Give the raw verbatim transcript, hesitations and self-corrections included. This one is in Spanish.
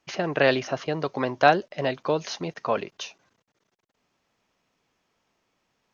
Se especializa en realización documental en el Goldsmiths College.